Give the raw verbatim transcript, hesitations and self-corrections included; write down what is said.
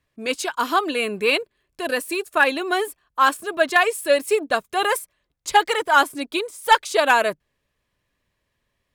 مےٚ چھ اہم لین دین تہٕ رسید فایلہِ منٛز آسنہٕ بجایہ سٲرِسٕے دفترس چھٔکرتھ آسنہٕ كِنۍ سخ شرارتھ۔